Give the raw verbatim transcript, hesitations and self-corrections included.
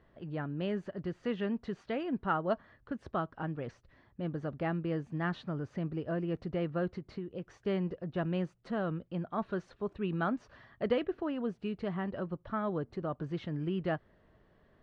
Jammeh's decision to stay in power could spark unrest. Members of Gambia's National Assembly earlier today voted to extend Jammeh's term in office for three months, a day before he was due to hand over power to the opposition leader.